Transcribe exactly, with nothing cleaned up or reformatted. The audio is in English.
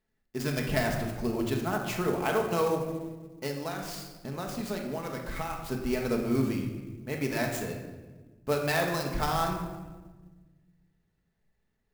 is in the cast of Clue, which is not true. I don't know, unless unless he's like one of the cops at the end of the movie. Maybe that's it. But Madeline Kahn,